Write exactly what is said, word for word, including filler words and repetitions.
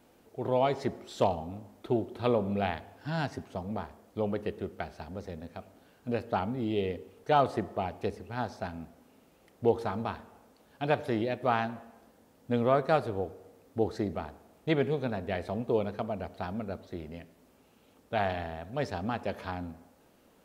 หนึ่งร้อยสิบสองถูกถล่มแหลกห้าสิบสองบาทลงไป เจ็ดจุดแปดสามเปอร์เซ็นต์ นะครับอันดับสาม อี เอ เก้าสิบบาทเจ็ดสิบห้าสตางค์บวกสามบาทอันดับสี่ Advance หนึ่งร้อยเก้าสิบหกบวกสี่บาทนี่เป็นหุ้นขนาดใหญ่สองตัวนะครับอันดับสามอันดับสี่เนี่ยแต่ไม่สามารถจะคาน